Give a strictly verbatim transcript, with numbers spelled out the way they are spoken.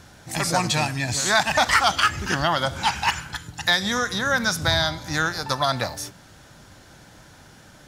At one time, yes. Yeah, you can remember that. And you're you're in this band. You're the Rondells.